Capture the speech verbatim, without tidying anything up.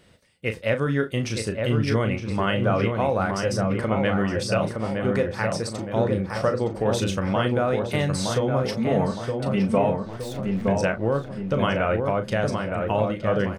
If ever you're interested ever in joining interested Mindvalley in All Access and become a member yourself, you'll get access to all the incredible courses from Mindvalley and so much more to be involved with at work, the Mindvalley podcast, and all the other